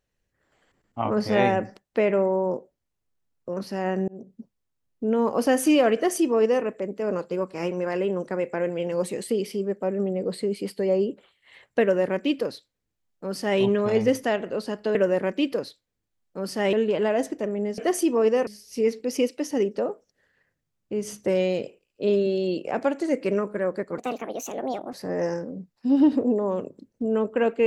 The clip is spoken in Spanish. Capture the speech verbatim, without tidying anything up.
O Ok, sea, pero, o sea, no, o sea, sí, ahorita sí voy de repente, o no te digo que, ay, me vale y nunca me paro en mi negocio. Sí, sí, me paro en mi negocio y sí estoy ahí, pero de ratitos. O sea, y no es de ok. estar, o sea, todo, pero de ratitos. O sea, y el día- la verdad es que también es, ahorita sí voy de, sí es, sí es pesadito, este, y aparte de que no creo que cortar el cabello sea lo mío, o sea, no, no creo que